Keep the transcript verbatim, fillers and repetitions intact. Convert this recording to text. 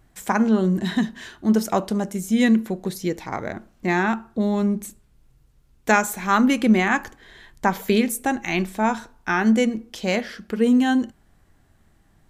Funneln und aufs Automatisieren fokussiert habe. Ja, und das haben wir gemerkt, da fehlt es dann einfach an den Cash-Bringern,